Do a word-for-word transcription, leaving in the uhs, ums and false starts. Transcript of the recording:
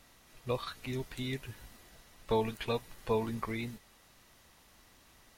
Lough Gielphead Bowling Club, Bowling Green.